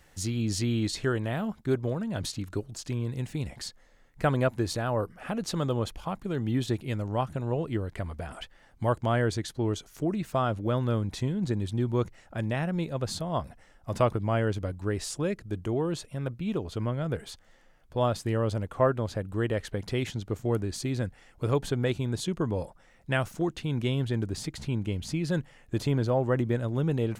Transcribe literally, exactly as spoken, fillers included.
Z Z's Here and Now. Good morning, I'm Steve Goldstein in Phoenix. Coming up this hour, how did some of the most popular music in the rock and roll era come about? Mark Myers explores forty-five well-known tunes in his new book, Anatomy of a Song. I'll talk with Myers about Grace Slick, The Doors, and the Beatles, among others. Plus, the Arizona Cardinals had great expectations before this season, with hopes of making the Super Bowl. Now fourteen games into the sixteen-game season, the team has already been eliminated